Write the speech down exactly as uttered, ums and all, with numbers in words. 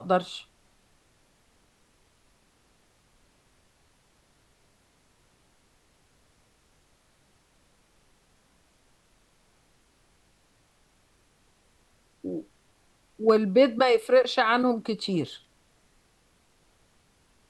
اقدرش. و- والبيض ما يفرقش عنهم كتير.